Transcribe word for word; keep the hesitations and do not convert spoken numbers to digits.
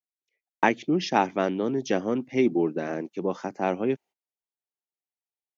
اکنون شهروندان جهان پی برده‌اند که با خطرهای